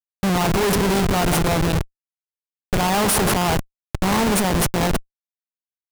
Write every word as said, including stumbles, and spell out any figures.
You know, I've always believed God is above me. But I also thought, why was I this way?